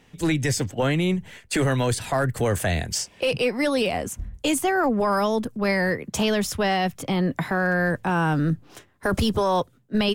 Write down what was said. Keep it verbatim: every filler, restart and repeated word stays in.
deeply disappointing to her most hardcore fans. It, it really is. Is there a world where Taylor Swift and her um, her people may